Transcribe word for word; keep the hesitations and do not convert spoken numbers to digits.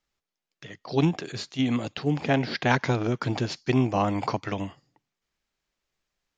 Der Grund ist die im Atomkern stärker wirkende Spin-Bahn-Kopplung.